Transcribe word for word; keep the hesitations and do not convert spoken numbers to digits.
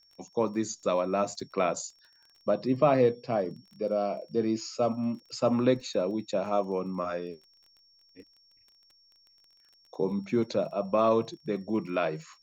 of course, this is our last class. But if I had time, there are there is some some lecture which I have on my computer about the good life.